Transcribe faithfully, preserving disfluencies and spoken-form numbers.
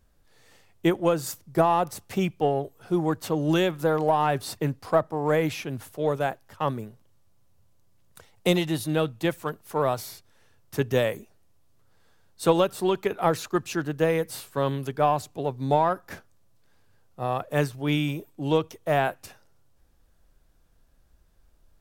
It was God's people who were to live their lives in preparation for that coming. And it is no different for us today. So let's look at our scripture today. It's from the Gospel of Mark. Uh, as we look at